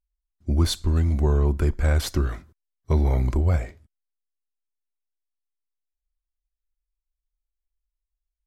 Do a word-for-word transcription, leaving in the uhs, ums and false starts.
whispering world they pass through along the way.